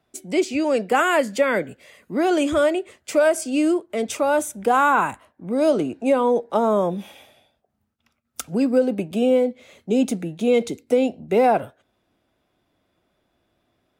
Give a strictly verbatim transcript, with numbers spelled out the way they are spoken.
This you and God's journey. Really, honey, trust you and trust God. Really, you know, um, we really begin, need to begin to think better.